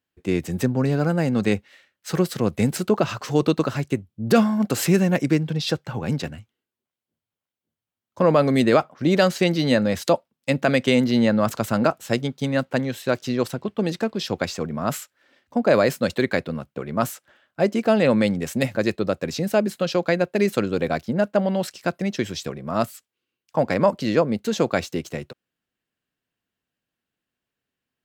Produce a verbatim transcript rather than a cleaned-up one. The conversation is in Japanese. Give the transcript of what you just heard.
で、全然盛り上がらないので、そろそろ電通とか博報堂とか入ってドーンと盛大なイベントにしちゃった方がいいんじゃない？この番組ではフリーランスエンジニアの S とエンタメ系エンジニアのアスカさんが最近気になったニュースや記事をサクッと短く紹介しております。今回は S の一人会となっております。アイティー 関連をメインにですね、ガジェットだったり新サービスの紹介だったり、それぞれが気になったものを好き勝手にチョイスしております。今回も記事をみっつ紹介していきたいと